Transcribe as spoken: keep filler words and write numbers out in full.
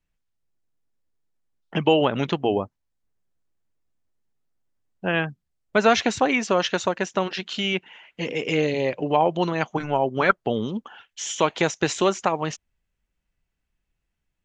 É boa, é muito boa. É. Mas eu acho que é só isso, eu acho que é só a questão de que é, é, é, o álbum não é ruim, o álbum é bom, só que as pessoas estavam